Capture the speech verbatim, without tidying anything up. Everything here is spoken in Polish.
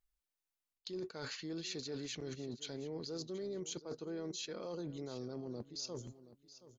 "Kilka chwil siedzieliśmy w milczeniu, ze zdumieniem przypatrując się oryginalnemu napisowi."